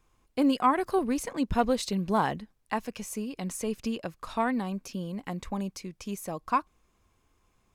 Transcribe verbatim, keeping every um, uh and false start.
In the article recently published in Blood, Efficacy and Safety of C A R nineteen and twenty-two T-Cell Cocktails,